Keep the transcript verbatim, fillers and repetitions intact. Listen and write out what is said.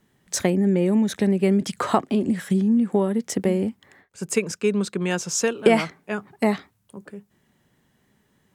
trænet mavemusklerne igen, men de kom egentlig rimelig hurtigt tilbage. Så ting skete måske mere af sig selv? Ja. Eller? Ja. Ja. Okay.